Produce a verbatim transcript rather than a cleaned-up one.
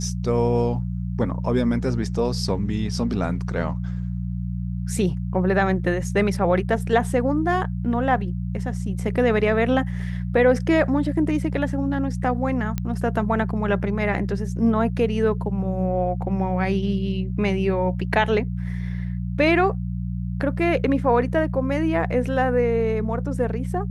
Esto, bueno, obviamente has visto Zombie, Zombieland, creo. Sí, completamente, es de mis favoritas. La segunda no la vi, es así, sé que debería verla, pero es que mucha gente dice que la segunda no está buena, no está tan buena como la primera, entonces no he querido como, como ahí medio picarle, pero creo que mi favorita de comedia es la de Muertos de Risa.